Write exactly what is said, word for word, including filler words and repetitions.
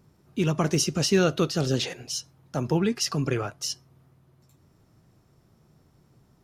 I la participació de tots els agents, tant públics com privats.